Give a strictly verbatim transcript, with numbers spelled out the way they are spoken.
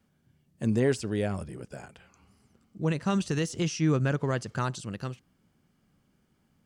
And there's the reality with that. When it comes to this issue of medical rights of conscience, when it comes